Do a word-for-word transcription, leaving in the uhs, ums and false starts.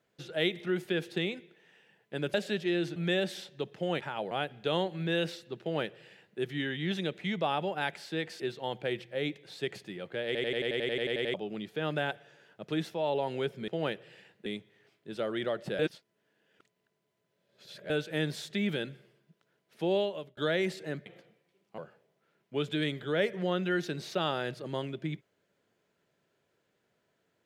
eight through fifteen. And the message is miss the point, power, right? Don't miss the point. If you're using a Pew Bible, Acts six is on page eight sixty, okay? When you found that, uh, please follow along with me. Point is I read our text. And Stephen, full of grace and power, was doing great wonders and signs among the people.